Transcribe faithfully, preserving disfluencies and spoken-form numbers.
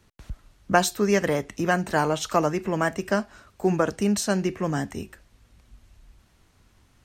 Va estudiar dret i va entrar a l'Escola Diplomàtica, convertint-se en diplomàtic.